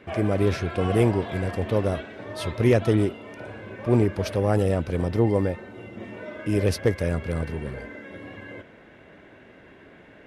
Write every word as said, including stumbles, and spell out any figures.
Tima riješi u tom ringu i nakon toga su prijatelji, puni poštovanja jedan prema drugome i respekta jedan prema drugome.